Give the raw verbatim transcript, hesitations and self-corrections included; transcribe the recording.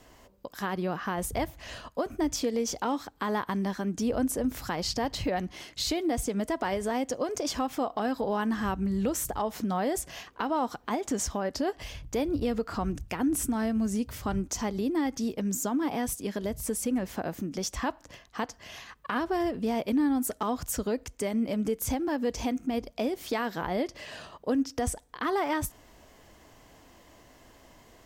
Radio H S F und natürlich auch alle anderen, die uns im Freistaat hören. Schön, dass ihr mit dabei seid und ich hoffe, eure Ohren haben Lust auf Neues, aber auch Altes heute, denn ihr bekommt ganz neue Musik von Talena, die im Sommer erst ihre letzte Single veröffentlicht habt, hat. Aber wir erinnern uns auch zurück, denn im Dezember wird Handmade elf Jahre alt und das allererste